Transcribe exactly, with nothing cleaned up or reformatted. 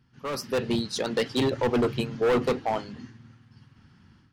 Cross the reach on the hill overlooking Walker Pond.